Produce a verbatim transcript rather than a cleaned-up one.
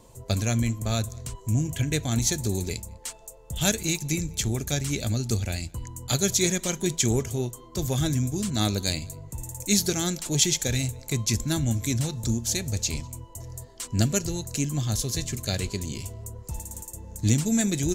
पंद्रह मिनट बाद मुंह ठंडे पानी से धो लें। हर एक दिन छोड़कर ये अमल दोहराएं। अगर चेहरे पर कोई चोट हो तो वहाँ नींबू ना लगाएं। इस दौरान कोशिश करें कि जितना मुमकिन हो धूप से बचें। नंबर दो, कील मुहासों से छुटकारे के लिए नींबू में मौजूद